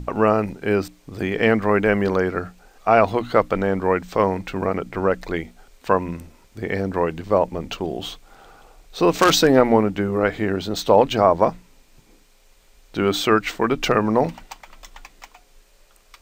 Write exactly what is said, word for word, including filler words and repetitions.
run is the Android emulator. I'll hook up an Android phone to run it directly from the Android development tools. So the first thing I'm going to do right here is install Java. Do a search for the terminal.